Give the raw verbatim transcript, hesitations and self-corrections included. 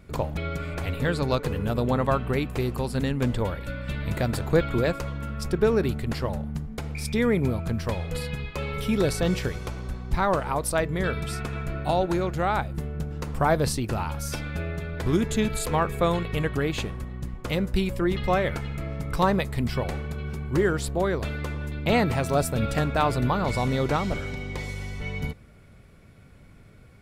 And here's a look at another one of our great vehicles in inventory. It comes equipped with stability control, steering wheel controls, keyless entry, power outside mirrors, all-wheel drive, privacy glass, Bluetooth smartphone integration, M P three player, climate control, rear spoiler, and has less than ten thousand miles on the odometer.